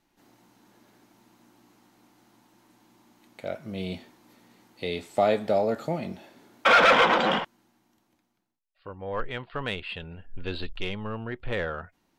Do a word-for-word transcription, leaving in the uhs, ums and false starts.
Got me a five dollar coin. For more information, visit Game Room Repair